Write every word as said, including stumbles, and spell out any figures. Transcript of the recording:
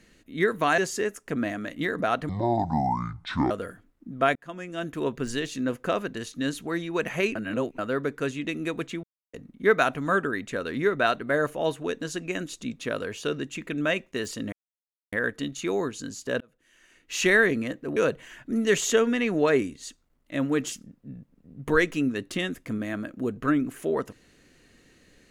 You're violating the sixth commandment. You're about to murder each other by coming unto a position of covetousness where you would hate one another because you didn't get what you wanted. You're about to murder each other. You're about to bear false witness against each other so that you can make this inheritance yours instead of sharing it. The good. I mean, there's so many ways in which breaking the tenth commandment would bring forth